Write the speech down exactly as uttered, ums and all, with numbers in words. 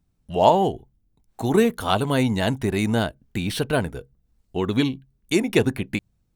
Wow , കുറെ കാലമായി ഞാൻ തിരയുന്ന ടീ ഷർട്ടാണിത്. ഒടുവിൽ എനിക്ക് അത് കിട്ടി.